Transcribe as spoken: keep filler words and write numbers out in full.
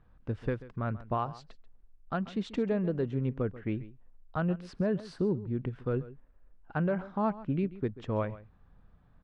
The fifth month passed, and she stood under the juniper tree, and it smelled so beautiful, and her heart leaped with joy.